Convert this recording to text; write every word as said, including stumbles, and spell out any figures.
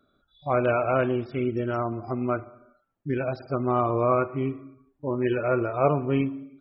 وعلى آل سيدنا محمد ملء السماوات وملء الأرض